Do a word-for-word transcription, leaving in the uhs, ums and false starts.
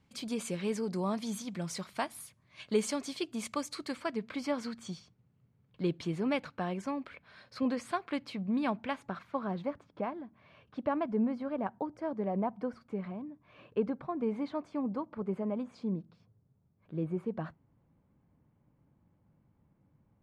étudier ces réseaux d'eau invisibles en surface, les scientifiques disposent toutefois de plusieurs outils. Les piézomètres, par exemple, sont de simples tubes mis en place par forage vertical qui permettent de mesurer la hauteur de la nappe d'eau souterraine et de prendre des échantillons d'eau pour des analyses chimiques. Les essais par